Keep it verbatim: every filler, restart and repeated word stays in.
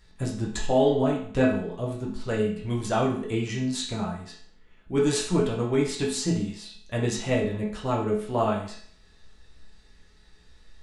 As the tall white devil of the plague moves out of Asian skies, with his foot on a waste of cities and his head in a cloud of flies,